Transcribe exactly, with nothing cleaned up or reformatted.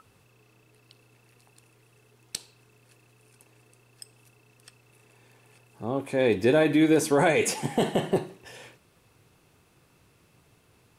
Okay, did I do this right?